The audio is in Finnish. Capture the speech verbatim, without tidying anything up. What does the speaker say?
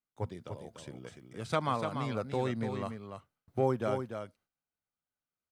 kotitalouksille. Ja samalla, samalla niillä toimilla voidaan, voidaan